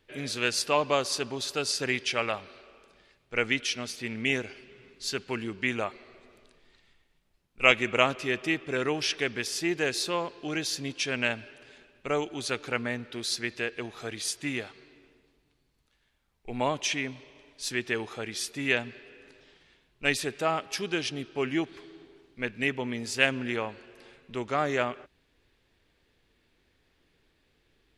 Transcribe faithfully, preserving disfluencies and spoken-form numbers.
in zvestoba se bosta srečala, pravičnost in mir se poljubila. Dragi bratje, te preroške besede so uresničene prav v zakramentu svete Evharistije. V moči svete Evharistije naj se ta čudežni poljub med nebom in zemljo dogaja